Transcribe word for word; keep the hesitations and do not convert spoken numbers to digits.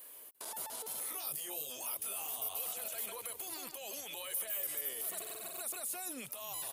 Radio Atlas ochenta y nueve punto uno F M presenta